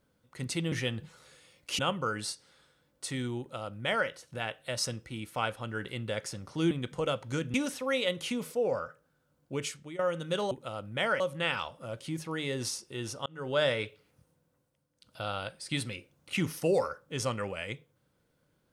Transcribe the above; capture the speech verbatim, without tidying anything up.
continuation numbers to uh, merit that S and P five hundred index, including to put up good Q three and Q four, which we are in the middle of uh, merit of now. Uh, Q three is is underway. Uh, excuse me, Q four is underway.